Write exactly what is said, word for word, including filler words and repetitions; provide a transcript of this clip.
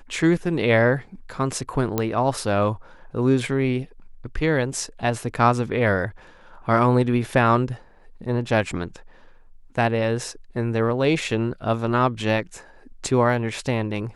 truth and error, consequently also illusory appearance as the cause of error, are only to be found in a judgment, that is, in the relation of an object to our understanding,